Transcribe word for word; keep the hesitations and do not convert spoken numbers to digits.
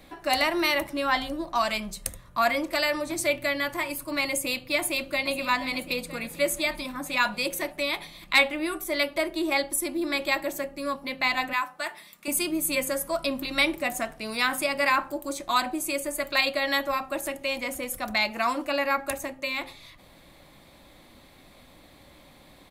Colour मैं रखने वाली हूँ ऑरेंज, ऑरेंज कलर मुझे सेट करना था। इसको मैंने सेव किया, सेव करने के बाद मैंने पेज को रिफ्रेश किया तो यहाँ से आप देख सकते हैं एट्रीब्यूट सिलेक्टर की हेल्प से भी मैं क्या कर सकती हूँ, अपने पैराग्राफ पर किसी भी सीएसएस को इम्प्लीमेंट कर सकती हूँ। यहाँ से अगर आपको कुछ और भी सीएसएस अप्लाई करना है तो आप कर सकते हैं, जैसे इसका बैकग्राउंड कलर आप कर सकते हैं,